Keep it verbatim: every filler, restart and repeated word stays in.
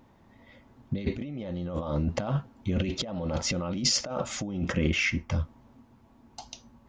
Nei primi anni novanta il richiamo nazionalista fu in crescita.